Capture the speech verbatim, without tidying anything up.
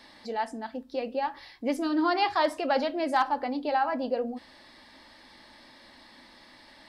इजलास मुनक़िद किया गया, जिसमें उन्होंने खर्च के बजट में इजाफा करने के अलावा दीगर